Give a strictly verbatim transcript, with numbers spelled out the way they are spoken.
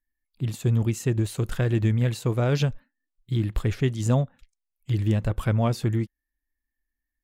Il se nourrissait de sauterelles et de miel sauvage. Il prêchait disant « Il vient après moi celui